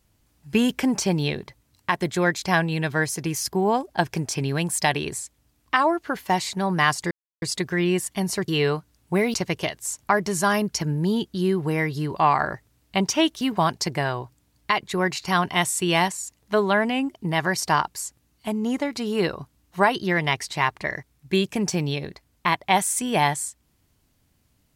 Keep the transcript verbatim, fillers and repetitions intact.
Be continued at the Georgetown University School of Continuing Studies. Our professional master's degrees and certificates are designed to meet you where you are and take you want to go. At Georgetown S C S, the learning never stops, and neither do you. Write your next chapter. Be continued at S C S